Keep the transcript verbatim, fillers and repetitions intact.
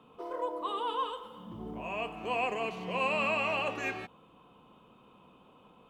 Как хороша ты!